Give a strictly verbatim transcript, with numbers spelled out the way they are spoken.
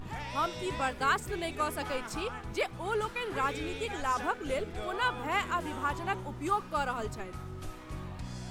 हम ई बर्दाश्त नहि कऽ सकैत छी जे ओ लोकनि राजनीतिक लाभक लेल कोना भय आ विभाजनक उपयोग कऽ रहल छथि।